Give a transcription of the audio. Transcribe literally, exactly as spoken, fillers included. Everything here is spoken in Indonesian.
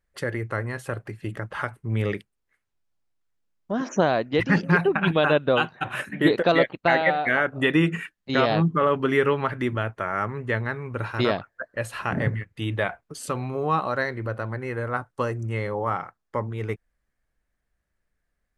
Ceritanya sertifikat hak milik. Masa? Jadi itu gimana dong? Ja- Itu Kalau ya kita, kaget kan. Jadi kamu iya, kalau beli rumah di Batam, jangan berharap iya. ada S H M yang tidak. Semua orang yang di Batam ini adalah penyewa, pemilik.